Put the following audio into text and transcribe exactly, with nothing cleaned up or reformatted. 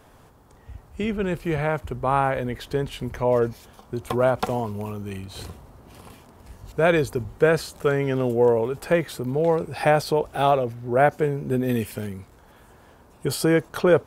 even if you have to buy an extension card that's wrapped on one of these. That is the best thing in the world. It takes the more hassle out of wrapping than anything. You'll see a clip